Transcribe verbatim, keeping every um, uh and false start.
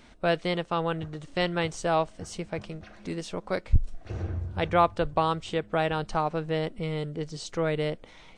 But then if I wanted to defend myself, let's see if I can do this real quick. I dropped a bomb ship right on top of it and it destroyed it.